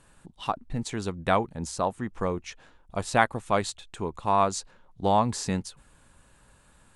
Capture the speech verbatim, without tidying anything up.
Hot pincers of doubt and self-reproach are sacrificed to a cause long since